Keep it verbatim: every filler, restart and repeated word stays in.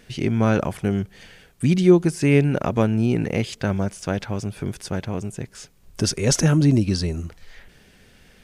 Ich eben mal auf einem Video gesehen, aber nie in echt, damals zweitausendfünf, zweitausendsechs. Das erste haben Sie nie gesehen?